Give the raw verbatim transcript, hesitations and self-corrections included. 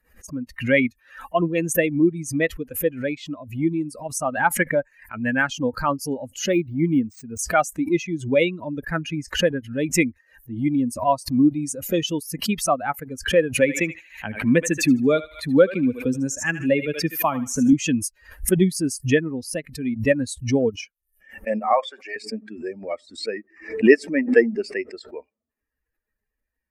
grade. On Wednesday, Moody's met with the Federation of Unions of South Africa and the National Council of Trade Unions to discuss the issues weighing on the country's credit rating. The unions asked Moody's officials to keep South Africa's credit rating and committed to work to working with business and labour to find solutions. Fiduci's General Secretary Dennis George. And our suggestion to them was to say, let's maintain the status quo.